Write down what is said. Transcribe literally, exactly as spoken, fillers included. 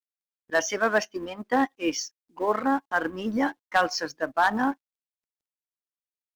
La seva vestimenta és gorra, armilla, calces de pana.